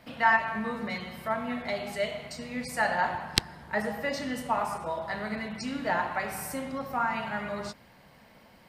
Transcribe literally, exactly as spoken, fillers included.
that movement from your exit to your setup as efficient as possible, and we're going to do that by simplifying our motion.